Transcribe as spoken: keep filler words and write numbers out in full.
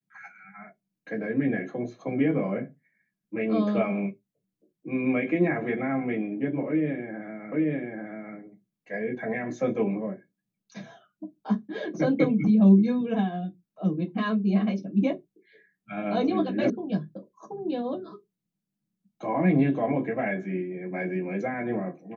Cái đấy mình lại không không biết rồi. Mình Ờ, thường mấy cái nhạc Việt Nam mình biết mỗi à, mỗi à, cái thằng em Sơn Tùng thôi. Sơn Tùng thì hầu như là ở Việt Nam thì ai chả biết. Ờ, Ờ, nhưng mà mình gần chỉ đây biết không nhỉ? Tôi không nhớ nữa. có, hình như có một cái bài gì bài gì mới ra nhưng mà